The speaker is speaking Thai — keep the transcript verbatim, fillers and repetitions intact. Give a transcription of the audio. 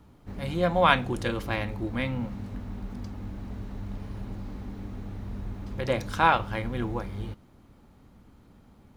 ไอ้เหี้ยเมื่อวานกูเจอแฟนกูแม่งไปแดกข้าวกับใครก็ไม่รู้ไอ้